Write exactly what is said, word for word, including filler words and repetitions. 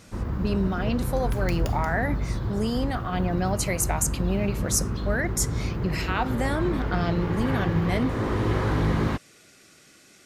Be mindful of where you are. Lean on your military spouse community for support. You have them. Um, lean on men.